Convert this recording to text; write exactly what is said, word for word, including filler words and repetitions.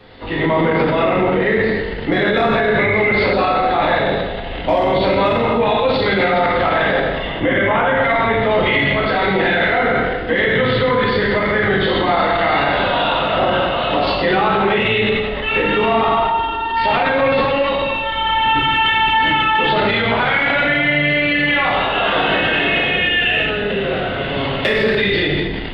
कि इमाम ज़माना को भेज, मेरे अल्लाह ने बंदों में सजा रखा है और मुसलमानों को आपस में लड़ा रखा है। मेरे मालिक का अपनी तौहीद बचानी है, अगर एक दूसरों जिसे पर्दे में छुपा रखा है। बस इलाज नहीं, दुआ सारे दोस्तों तो सदी